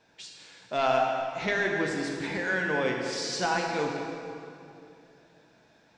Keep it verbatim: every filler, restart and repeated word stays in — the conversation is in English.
Uh, Herod was this paranoid, psycho